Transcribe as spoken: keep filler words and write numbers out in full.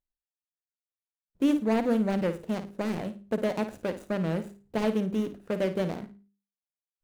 These waddling wonders can't fly, but they're expert swimmers, diving deep for their dinner.